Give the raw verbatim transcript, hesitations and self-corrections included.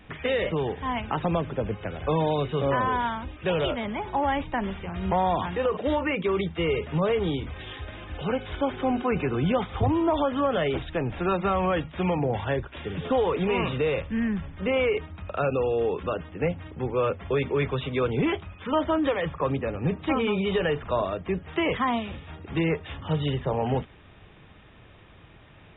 て、朝マック食べてたから。ああ、そうそう。だからでね、お会いしたんですよ。ああ。で神戸駅降りて前に。あれ津田さんっぽいけど、いやそんなはずはない。確かに津田さんはいつももう早く来てる。そうイメージで、うん、であのバッてね、僕が追い追い越し際に「え津田さんじゃないですか」みたいな、めっちゃギリギリじゃないですかって言って、はい、ではじりさんはもう